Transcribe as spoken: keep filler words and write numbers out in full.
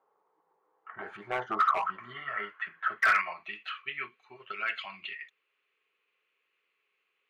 Le village d'Auchamvilliers a été totalement détruit au cours de la Grande Guerre.